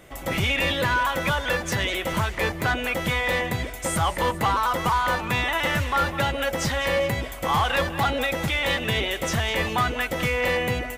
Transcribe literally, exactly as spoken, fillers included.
भीड़ लागल छै भगतन के सब बाबा में मगन छै, अर्पण के ने छै मन के।